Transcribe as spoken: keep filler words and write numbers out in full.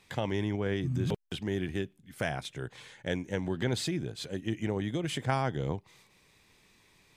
come anyway. Mm-hmm. This just made it hit faster, and and we're going to see this. You, you know, you go to Chicago.